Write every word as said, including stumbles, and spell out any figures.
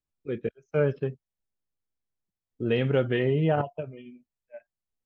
Foi interessante, hein? Lembra bem I A também, né?